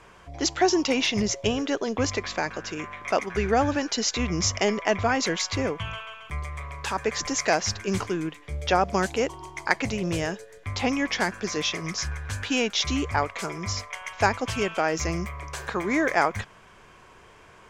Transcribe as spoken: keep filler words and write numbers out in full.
This presentation is aimed at linguistics faculty, but will be relevant to students and advisors too. Topics discussed include job market, academia, tenure track positions, P H D outcomes, faculty advising, career outcomes,